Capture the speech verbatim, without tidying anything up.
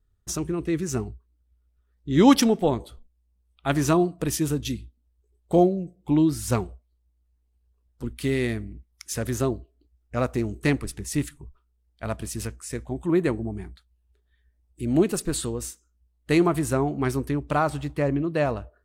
Ação que não tem visão. E último ponto. A visão precisa de conclusão. Porque se a visão ela tem um tempo específico, ela precisa ser concluída em algum momento. E muitas pessoas têm uma visão, mas não têm o prazo de término dela.